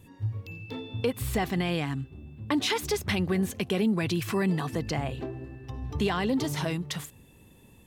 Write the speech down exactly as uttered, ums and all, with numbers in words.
It's seven a m and Chester's penguins are getting ready for another day. The island is home to